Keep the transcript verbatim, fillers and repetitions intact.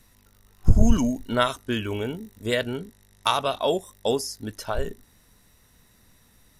Hulu-Nachbildungen werden aber auch aus Metall